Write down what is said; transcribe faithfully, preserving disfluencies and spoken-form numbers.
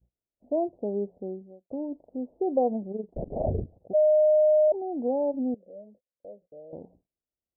Солнце вышло из-за тучи, все бомжи катались. Самый главный дом сказал: